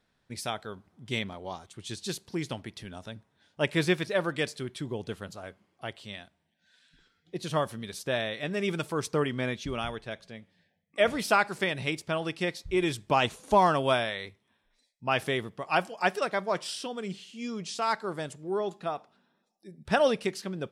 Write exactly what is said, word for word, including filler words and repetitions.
soccer game I watch, which is just please don't be two nothing. Like, because if it ever gets to a two goal difference, I I can't. It's just hard for me to stay. And then even the first thirty minutes, you and I were texting. Every soccer fan hates penalty kicks. It is by far and away my favorite. I've I feel like I've watched so many huge soccer events, World Cup. Penalty kicks come into